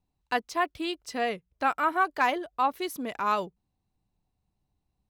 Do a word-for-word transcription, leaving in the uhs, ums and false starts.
अच्छा ठीक छै तँ अहाँ काल्हि ऑफिसमे आउ।